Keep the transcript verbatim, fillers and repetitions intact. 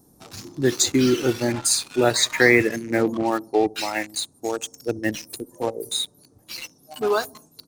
The two events, less trade and no more gold mines, forced the mint to close. The what?